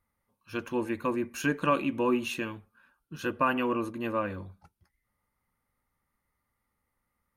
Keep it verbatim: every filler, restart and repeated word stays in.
Że człowiekowi przykro i boi się, że panią rozgniewają.